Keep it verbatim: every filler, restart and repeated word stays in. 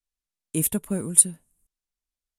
Efterprøvelse.